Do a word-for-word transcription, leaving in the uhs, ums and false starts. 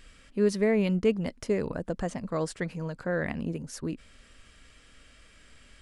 He was very indignant, too, at the peasant girls drinking liqueur and eating sweet.